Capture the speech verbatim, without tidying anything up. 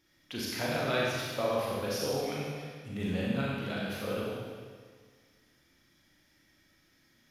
Gibt es keinerlei sichtbare Verbesserungen in den Ländern, die eine Förderung